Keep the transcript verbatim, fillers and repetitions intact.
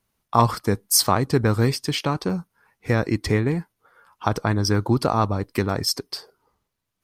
Auch der zweite Berichterstatter, Herr Itälä, hat eine sehr gute Arbeit geleistet.